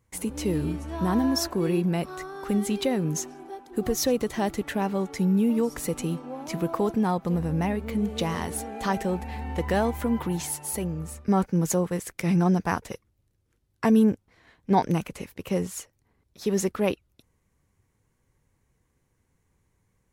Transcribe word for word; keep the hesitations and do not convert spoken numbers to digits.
sixty-two, Nana Mouskouri met Quincy Jones, who persuaded her to travel to New York City to record an album of American jazz titled The Girl from Greece Sings. Martin was always going on about it. I mean, not negative, because he was a great